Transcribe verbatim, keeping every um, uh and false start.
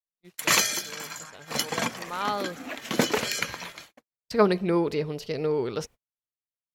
dybt. Altså, hun må være så meget... Så kan hun ikke nå det, hun skal nå, eller